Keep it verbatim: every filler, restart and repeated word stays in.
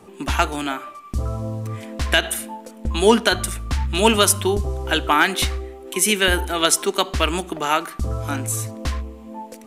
भाग होना। तत्व, मूल तत्व, मूल वस्तु, अल्पांश, किसी वस्तु का प्रमुख भाग, अंश।